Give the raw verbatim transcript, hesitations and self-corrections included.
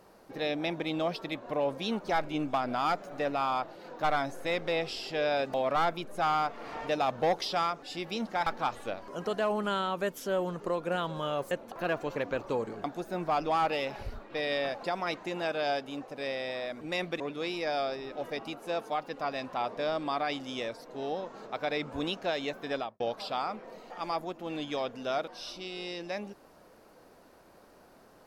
Membrii noștri provin chiar din Banat, de la Caransebeș, Oravița, de la Bocșa și vin ca acasă. Întotdeauna aveți un program. Care a fost repertoriul? Am pus în valoare pe cea mai tânără dintre membrii lui, o fetiță foarte talentată, Mara Iliescu, a cărei bunică este de la Bocșa. Am avut un yodler și